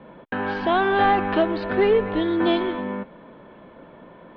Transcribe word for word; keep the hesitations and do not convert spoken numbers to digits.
Sunlight comes creeping in.